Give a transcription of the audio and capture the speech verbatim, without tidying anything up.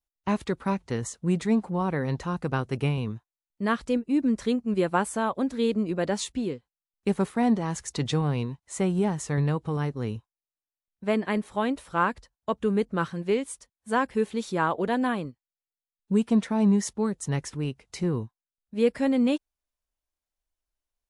After practice, we drink water and talk about the game. Nach dem Üben trinken wir Wasser und reden über das Spiel. If a friend asks to join, say yes or no politely. Wenn ein Freund fragt, ob du mitmachen willst, sag höflich ja oder nein. We can try new sports next week, too. Wir können nächste